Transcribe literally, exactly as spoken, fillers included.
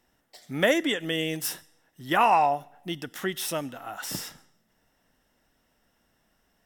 Maybe it means y'all need to preach some to us.